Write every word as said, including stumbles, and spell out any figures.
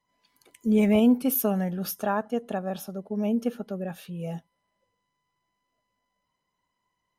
Gli eventi sono illustrati attraverso documenti e fotografie.